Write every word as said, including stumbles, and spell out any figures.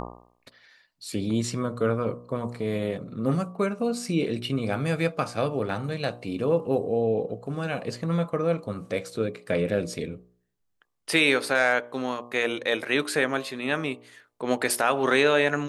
Sí, sí me acuerdo, como que no me acuerdo si el Shinigami había pasado volando y la tiró o, o, o cómo era, es que no me acuerdo del contexto de que cayera del cielo. Sí, o sea, como que el, el Ryuk se llama el Shinigami, como que estaba aburrido ahí en el